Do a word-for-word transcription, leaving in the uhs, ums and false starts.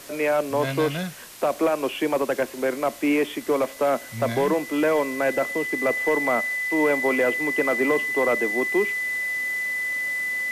νόσος, ναι, ναι, ναι. τα απλά νοσήματα, τα καθημερινά, πίεση και όλα αυτά, ναι. θα μπορούν πλέον να ενταχθούν στην πλατφόρμα του εμβολιασμού και να δηλώσουν το ραντεβού τους.